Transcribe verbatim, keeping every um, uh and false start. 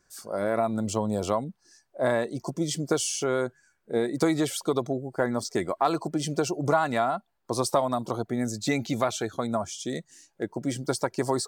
rannym żołnierzom i kupiliśmy też, i to idzie wszystko do pułku kalinowskiego, ale kupiliśmy też ubrania, pozostało nam trochę pieniędzy dzięki waszej hojności, kupiliśmy też takie wojskowe